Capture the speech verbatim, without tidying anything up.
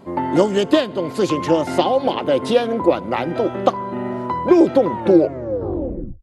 由于电动自行车扫码的监管难度大，漏洞多。